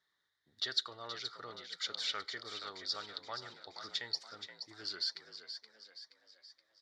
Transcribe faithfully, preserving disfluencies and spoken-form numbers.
Dziecko należy chronić przed wszelkiego rodzaju zaniedbaniem, okrucieństwem i wyzyskiem